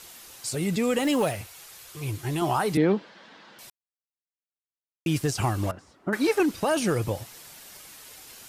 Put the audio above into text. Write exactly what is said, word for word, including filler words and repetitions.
So you do it anyway. I mean, I know I do. Thief is harmless, or even pleasurable.